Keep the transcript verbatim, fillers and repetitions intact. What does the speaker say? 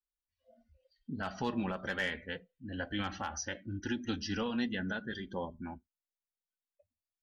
La formula prevede, nella prima fase, un triplo girone di andata e ritorno.